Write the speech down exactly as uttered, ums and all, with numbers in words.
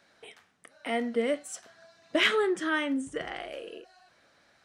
And it's Valentine's Day!